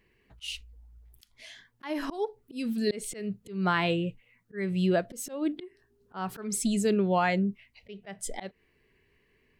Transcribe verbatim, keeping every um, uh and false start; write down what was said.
I hope you've listened to my review episode uh, from season one. I think that's ep-